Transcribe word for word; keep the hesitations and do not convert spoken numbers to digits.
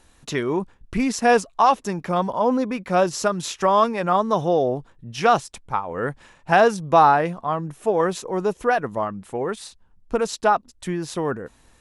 Two, peace has often come only because some strong and on the whole just power has, by armed force or the threat of armed force, put a stop to disorder.